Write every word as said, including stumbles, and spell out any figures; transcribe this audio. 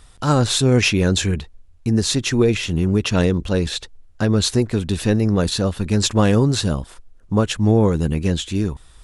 "Ah, sir," she answered, "in the situation in which I am placed, I must think of defending myself against my own self, much more than against you."